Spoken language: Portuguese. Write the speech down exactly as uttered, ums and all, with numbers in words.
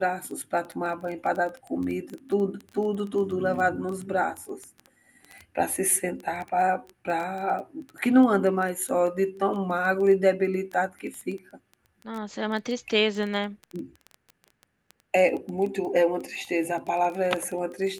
braços para tomar banho, para dar comida, tudo, tudo, tudo levado nos braços. Para se sentar, para, para que não anda mais só, de tão magro e debilitado que fica. Nossa, é uma tristeza, né? É muito, é uma tristeza. A palavra é essa, é uma tristeza.